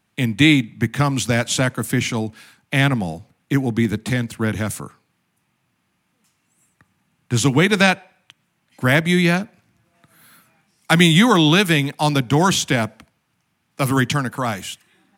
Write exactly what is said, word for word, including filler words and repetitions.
indeed becomes that sacrificial animal, it will be the tenth red heifer. Does the weight of that grab you yet? I mean, you are living on the doorstep of the return of Christ.